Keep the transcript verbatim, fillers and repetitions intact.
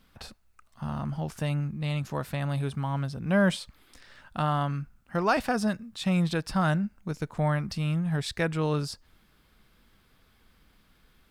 um, whole thing, nannying for a family whose mom is a nurse. Um, her life hasn't changed a ton with the quarantine. Her schedule is